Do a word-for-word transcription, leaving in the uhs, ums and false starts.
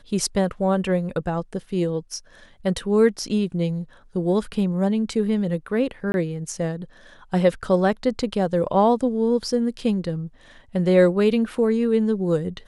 he spent wandering about the fields, and towards evening the wolf came running to him in a great hurry and said, "I have collected together all the wolves in the kingdom, and they are waiting for you in the wood.